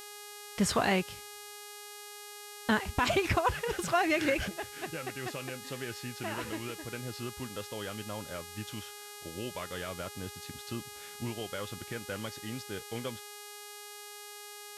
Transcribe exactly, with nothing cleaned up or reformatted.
Det tror jeg ikke. Nej, bare helt kort. Det tror jeg virkelig ikke. Ja, men det er jo så nemt. Så vil jeg sige til lytterne derude, at på den her side af pulten, der står jeg. Mit navn er Vitus Robak, og jeg har været den næste times tid. Udråb er jo som bekendt Danmarks eneste ungdoms